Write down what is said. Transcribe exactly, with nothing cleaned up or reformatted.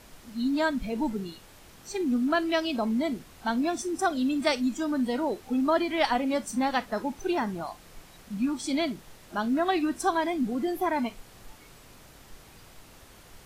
이 년 대부분이 십육만 명이 넘는 망명신청 이민자 이주 문제로 골머리를 앓으며 지나갔다고 풀이하며 뉴욕시는 망명을 요청하는 모든 사람의